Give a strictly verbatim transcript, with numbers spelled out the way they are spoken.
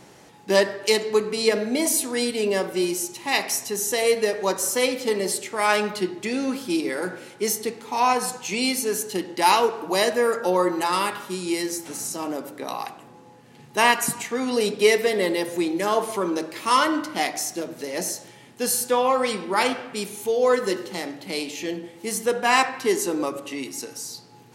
that it would be a misreading of these texts to say that what Satan is trying to do here is to cause Jesus to doubt whether or not he is the Son of God. That's truly given, and if we know from the context of this, the story right before the temptation is the baptism of Jesus.